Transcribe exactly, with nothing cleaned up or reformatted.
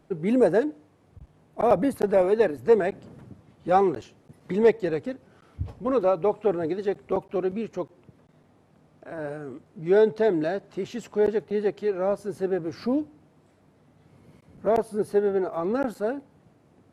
bilmeden Aa, biz tedavi ederiz demek yanlış. Bilmek gerekir. Bunu da doktoruna gidecek. Doktoru birçok e, yöntemle teşhis koyacak. Diyecek ki rahatsızlığın sebebi şu. Rahatsızlığın sebebini anlarsa